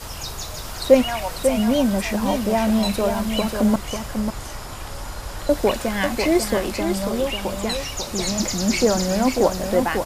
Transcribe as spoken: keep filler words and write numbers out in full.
所以呢，我们在念的时候不要念作佛克玛。果酱啊，之所以叫牛油果酱，里面肯定是有牛油果的，对吧？